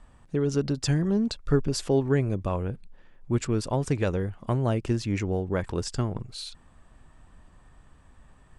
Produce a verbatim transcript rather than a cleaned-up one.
There was a determined, purposeful ring about it, which was altogether unlike his usual reckless tones.